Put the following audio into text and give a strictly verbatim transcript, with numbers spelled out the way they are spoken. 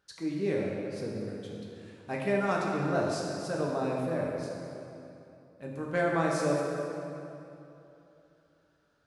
"Scuyer," said the merchant, "I care not in less settle my affairs, and prepare myself